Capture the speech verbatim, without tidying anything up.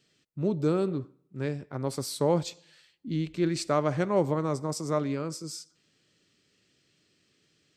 mudando, né, a nossa sorte e que Ele estava renovando as nossas alianças